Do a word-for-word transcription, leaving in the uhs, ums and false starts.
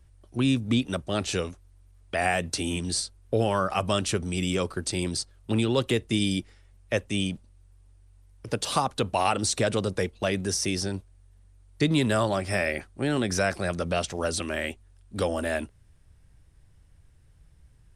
we've beaten a bunch of bad teams or a bunch of mediocre teams. When you look at the at the at the top to bottom schedule that they played this season, didn't you know, like, hey, we don't exactly have the best resume going in.